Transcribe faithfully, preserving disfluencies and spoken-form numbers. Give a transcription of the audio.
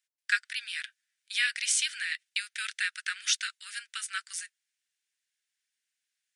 Как пример, я агрессивная и упертая, потому что Овен по знаку зодиака.